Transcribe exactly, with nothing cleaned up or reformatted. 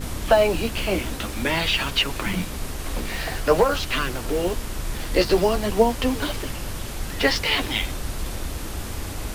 thing he can to mash out your brain. The worst kind of bull is the one that won't do nothing. Just stand there.